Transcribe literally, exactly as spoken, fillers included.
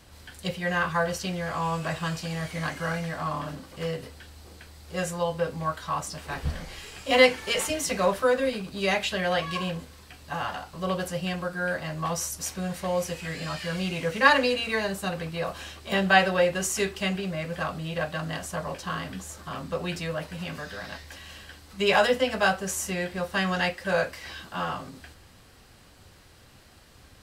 if you're not harvesting your own by hunting, or if you're not growing your own, it is a little bit more cost effective. And it, it seems to go further. You, you actually are like getting uh, little bits of hamburger and most spoonfuls if you're, you know, if you're a meat eater. If you're not a meat eater, then it's not a big deal. And by the way, this soup can be made without meat. I've done that several times, um, but we do like the hamburger in it. The other thing about this soup, you'll find when I cook, um,